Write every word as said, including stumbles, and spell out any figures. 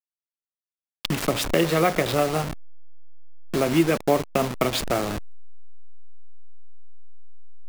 Qui festeja la casada, la vida porta emprestada.